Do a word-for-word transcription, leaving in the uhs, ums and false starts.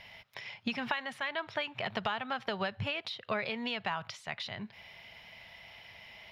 You can find the sign-up link at the bottom of the webpage or in the About section.